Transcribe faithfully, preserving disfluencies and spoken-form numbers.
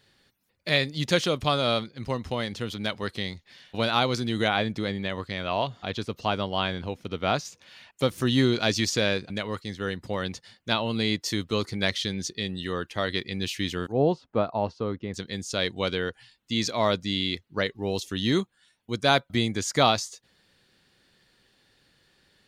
And you touched upon an important point in terms of networking. When I was a new grad, I didn't do any networking at all. I just applied online and hope for the best. But for you, as you said, networking is very important, not only to build connections in your target industries or roles, but also gain some insight whether these are the right roles for you. With that being discussed,